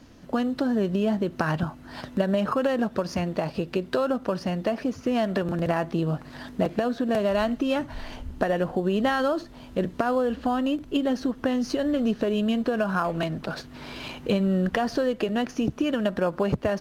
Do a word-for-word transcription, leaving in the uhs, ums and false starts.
cuentos de días de paro, la mejora de los porcentajes, que todos los porcentajes sean remunerativos, la cláusula de garantía para los jubilados, el pago del FONIT y la suspensión del diferimiento de los aumentos. En caso de que no existiera una propuesta